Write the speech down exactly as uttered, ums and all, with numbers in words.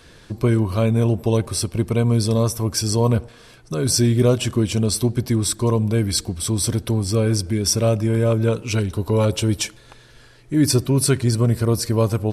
Pa i u H N L-u polako se pripremaju za nastavak sezone. Znaju se igrači koji će nastupiti u skorom Davis Cup susretu. Za S B S radio javlja Željko Kovačević. Ivica Tucak, izborni hrvatski vaterpolo